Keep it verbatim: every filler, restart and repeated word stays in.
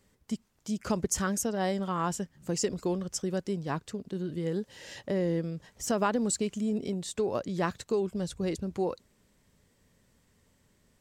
de, de kompetencer, der er i en race, for eksempel golden retriever, det er en jagthund, det ved vi alle, øh, så var det måske ikke lige en, en stor jagtgold, man skulle have, hvis man bor